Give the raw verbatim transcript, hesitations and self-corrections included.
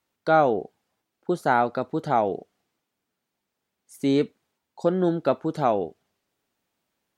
เก้าผู้สาวกับผู้เฒ่าสิบคนหนุ่มกับผู้เฒ่า